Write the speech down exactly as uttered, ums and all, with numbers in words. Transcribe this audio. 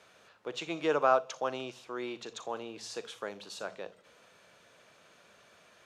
but you can get about twenty-three to twenty-six frames a second.